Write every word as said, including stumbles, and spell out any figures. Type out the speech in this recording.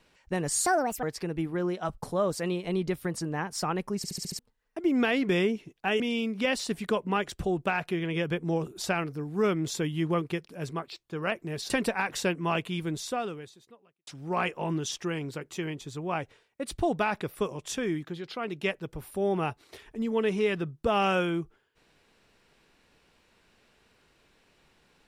than a soloist where it's going to be really up close. Any any difference in that sonically? I mean, maybe. I mean, yes, if you've got mics pulled back, you're going to get a bit more sound of the room, so you won't get as much directness. Tend to accent mic, even soloists. It's not like it's right on the strings, like two inches away. It's pulled back a foot or two because you're trying to get the performer, and you want to hear the bow